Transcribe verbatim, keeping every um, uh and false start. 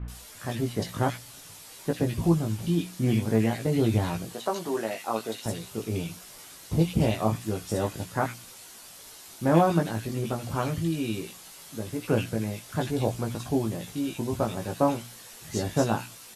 ใครที่เฉียบครับจะเป็นผู้นำที่ยืนระยะได้ยาวๆจะต้องดูแลเอาใจใส่ตัวเอง take care of yourself นะครับแม้ว่ามันอาจจะมีบางครั้งที่อย่างที่เกิดไปในขั้นที่หกเมื่อสักครู่เนี่ยที่คุณผู้ฟังอาจจะต้องเสียสละ